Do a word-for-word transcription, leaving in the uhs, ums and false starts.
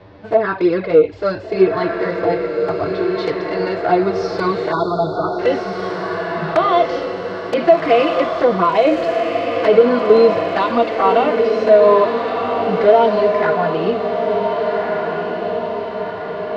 So happy. Okay, so see, like, there's like a bunch of chips in this. I was so sad when I got this, but it's okay. It survived. I didn't lose that much product, so good on you, Kat Von D.